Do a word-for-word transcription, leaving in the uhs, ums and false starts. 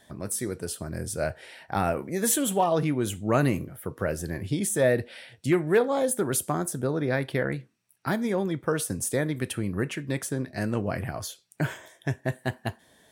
Let's see what this one is. Uh, uh, this was while he was running for president. He said, "Do you realize the responsibility I carry? I'm the only person standing between Richard Nixon and the White House."